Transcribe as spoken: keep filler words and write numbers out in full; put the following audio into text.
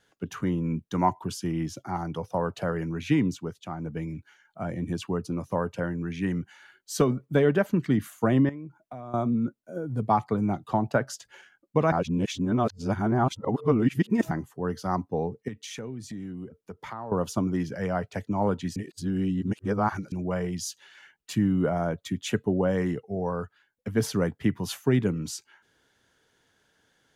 between democracies and authoritarian regimes, with China being, uh, in his words, an authoritarian regime. So they are definitely framing um, uh, the battle in that context. But I for example, it shows you the power of some of these A I technologies in ways to uh, to chip away or eviscerate people's freedoms.